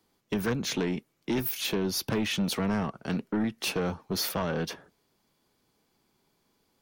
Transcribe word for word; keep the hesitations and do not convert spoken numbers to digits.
Eventually, Ivcher's patience ran out and Ucha was fired.